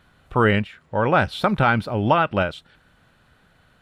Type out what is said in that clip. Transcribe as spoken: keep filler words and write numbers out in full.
per inch or less, sometimes a lot less.